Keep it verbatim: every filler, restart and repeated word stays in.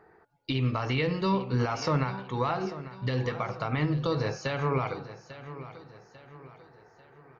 invadiendo la zona actual del departamento de Cerro Largo.